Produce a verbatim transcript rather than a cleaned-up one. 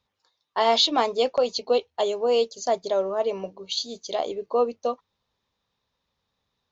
Aha yashimangiye ko ikigo ayoboye kizagira uruhare mu gushyigikira ibigo bito